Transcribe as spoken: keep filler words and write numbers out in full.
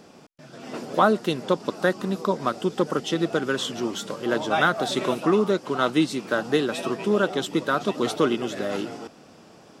Qualche intoppo tecnico, ma tutto procede per il verso giusto e la giornata si conclude con una visita della struttura che ha ospitato questo Linux Day.